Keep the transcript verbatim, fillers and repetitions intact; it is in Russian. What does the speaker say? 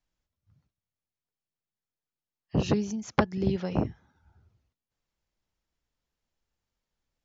жизнь с подливой